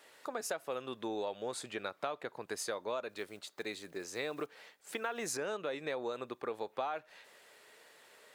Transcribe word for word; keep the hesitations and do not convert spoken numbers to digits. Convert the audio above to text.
Começar falando do almoço de Natal que aconteceu agora, dia vinte e três de dezembro, finalizando aí, né, o ano do Provopar.